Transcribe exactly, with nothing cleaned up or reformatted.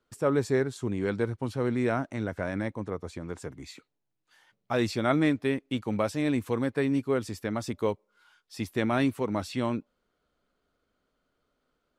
establecer su nivel de responsabilidad en la cadena de contratación del servicio. Adicionalmente, y con base en el informe técnico del sistema SICOP, Sistema de Información